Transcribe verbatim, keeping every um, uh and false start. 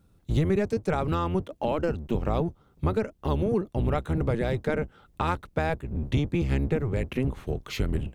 ییٚمہِ رٮ۪تہٕ ترٛاونہٕ آمُت آرڈر دۄہراو مگر اموٗل امرا کھنٛڈ بجایہ کر اکھ پیک ڈی پی ہینٛٹر ویٹرِنگ فورٕک شٲمِل۔